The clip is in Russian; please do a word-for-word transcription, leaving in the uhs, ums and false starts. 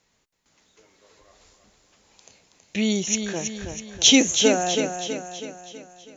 писька kiss